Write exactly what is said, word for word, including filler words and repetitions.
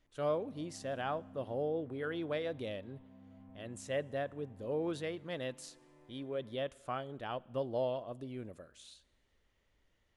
So he set out the whole weary way again, and said that with those eight minutes he would yet find out the law of the universe.